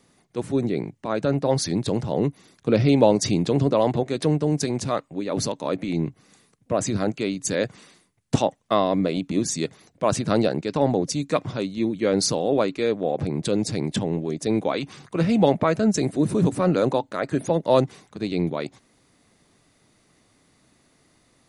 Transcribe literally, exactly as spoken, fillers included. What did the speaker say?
都歡迎拜登當選總統。佢哋希望前總統特朗普嘅中東政策會有所改變。巴勒斯坦記者托亞美表示，巴勒斯坦人嘅當務之急係要讓所謂嘅和平進程重回正軌。佢哋希望拜登政府恢復翻兩國解決方案。佢哋認為